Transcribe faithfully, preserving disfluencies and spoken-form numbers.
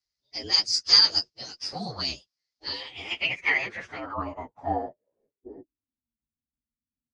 And that's kind of a, a cool way. Uh, and I think it's kind of interesting the way that uh,